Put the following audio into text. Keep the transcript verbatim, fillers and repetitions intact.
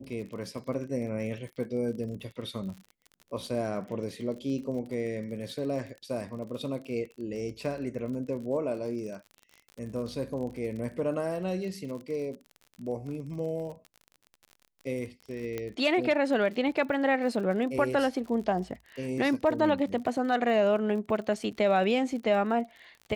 que por esa parte te ganaría el respeto de, de muchas personas. O sea, por decirlo aquí, como que en Venezuela, es- o sea, es una persona que le echa literalmente bola a la vida. Entonces, como que no espera nada de nadie, sino que vos mismo, este, Tienes que te- resolver, tienes que aprender a resolver, no importa las es circunstancias, no importa lo que esté exactamente. pasando alrededor, no importa si te va bien, si te va mal,